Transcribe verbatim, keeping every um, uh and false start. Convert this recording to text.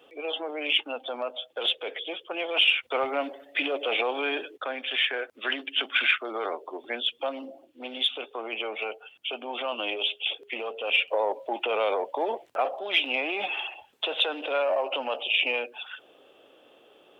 Rozmawialiśmy na temat perspektyw, ponieważ program pilotażowy kończy się w lipcu przyszłego roku, więc pan minister powiedział, że przedłużony jest pilotaż o półtora roku, a później te centra automatycznie